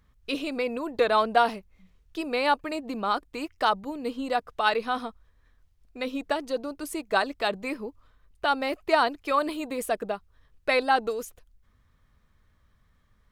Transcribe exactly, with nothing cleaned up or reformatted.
ਇਹ ਮੈਨੂੰ ਡਰਾਉਂਦਾ ਹੈ ਕੀ ਮੈਂ ਆਪਣੇ ਦਿਮਾਗ 'ਤੇ ਕਾਬੂ ਨਹੀਂ ਰੱਖ ਪਾ ਰਿਹਾ ਹਾਂ, ਨਹੀਂ ਤਾਂ ਜਦੋਂ ਤੁਸੀਂ ਗੱਲ ਕਰਦੇ ਹੋ ਤਾਂ ਮੈਂ ਧਿਆਨ ਕਿਉਂ ਨਹੀਂ ਦੇ ਸਕਦਾ? ਪਹਿਲਾ ਦੋਸਤ